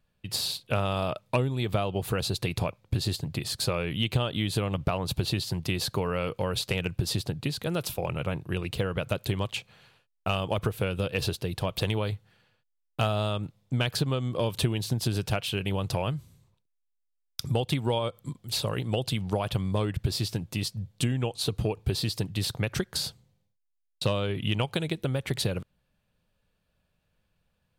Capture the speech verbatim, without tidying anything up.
it's uh, only available for S S D type persistent disk. So you can't use it on a balanced persistent disk or a or a standard persistent disk, and that's fine. I don't really care about that too much. Um, I prefer the S S D types anyway. Um, maximum of two instances attached at any one time. Multi sorry, multi-writer mode persistent disks do not support persistent disk metrics, so you're not going to get the metrics out of it.